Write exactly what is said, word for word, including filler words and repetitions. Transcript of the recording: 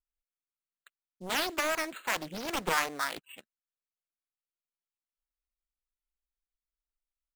Meidwaan foar de hiele dei meitsje.